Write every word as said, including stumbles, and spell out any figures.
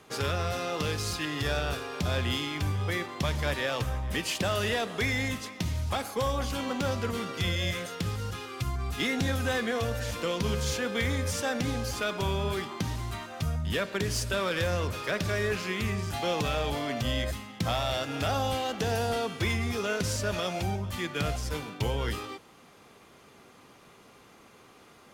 Казалось, я Олимпы покорял, мечтал я быть похожим на других. И невдомек, что лучше быть самим собой. Я представлял, какая жизнь была у них, а надо было самому кидаться в бой.